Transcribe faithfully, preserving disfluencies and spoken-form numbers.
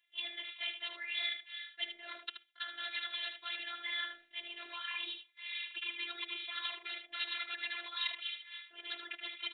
in the state that we're in, but no, I'm not gonna let us blame it on them, and you know why? Because they only do shallow, but no one we're gonna watch. When they look at this